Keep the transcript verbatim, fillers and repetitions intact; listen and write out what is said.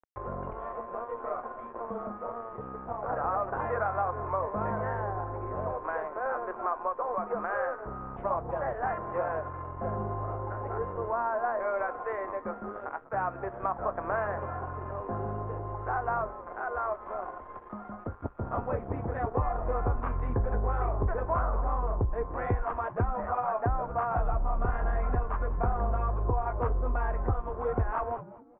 All the shit I lost smoke. Man, I miss my motherfucking mind. Fuck that life, yeah. This is why I heard what I said, nigga. I said I miss my fucking mind. I lost, I lost, bro. I'm way deep in that water, cause I'm knee deep in the ground. Left on the corner, they praying on my downfall. I lost my mind, I ain't never been bound. All before I go, somebody coming with me. I want